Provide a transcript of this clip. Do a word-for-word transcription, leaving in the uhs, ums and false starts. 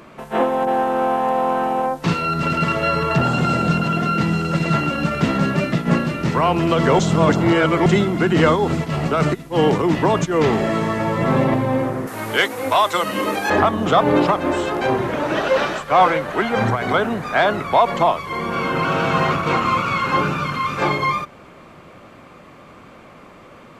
From the Ghostbusters team video, the people who brought you Dick Barton, Thumbs Up Trumps, starring William Franklin and Bob Todd.